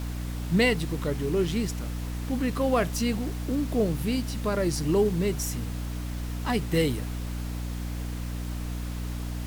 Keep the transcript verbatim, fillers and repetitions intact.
médico cardiologista, publicou o artigo Um Convite para a Slow Medicine. A ideia